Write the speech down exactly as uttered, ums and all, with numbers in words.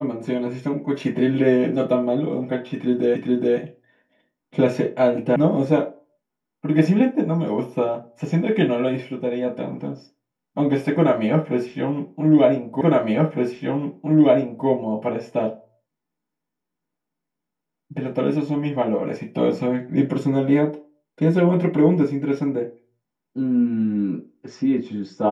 mansión, así un cuchitril de no tan malo, un cuchitril de, de clase alta, ¿no? O sea, porque simplemente no me gusta. Se siente que no lo disfrutaría tanto. Aunque esté con amigos, prefiero un, un lugar incómodo. Con amigos, prefiero un, un lugar incómodo para estar. Pero tal vez esos son mis valores y todo eso, mi personalidad. ¿Tienes alguna otra pregunta? Es interesante.